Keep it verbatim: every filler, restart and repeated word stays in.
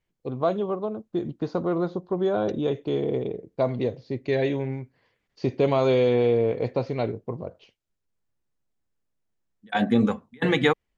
el baño, perdón, empie- empieza a perder sus propiedades y hay que cambiar, si es que hay un sistema de estacionario por batch. Ya entiendo. Bien, me quedó